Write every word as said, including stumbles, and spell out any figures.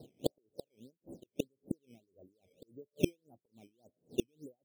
Ellos quieren la formalidad, ellos quieren la formalidad, ellos lo hacen